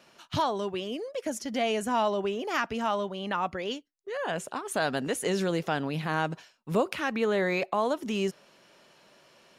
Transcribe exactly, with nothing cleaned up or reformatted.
Halloween, because today is Halloween. Happy Halloween, Aubrey. Yes, awesome. And this is really fun. We have vocabulary, all of these